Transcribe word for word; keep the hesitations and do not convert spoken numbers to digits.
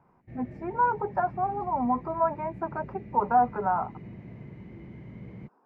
まあちびまる子ちゃんそのものも元の原作が結構ダークな